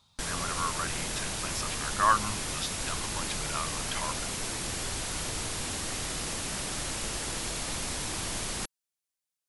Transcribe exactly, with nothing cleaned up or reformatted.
And whenever we're ready to plant stuff in our garden, we'll just dump a bunch of it out on tarp.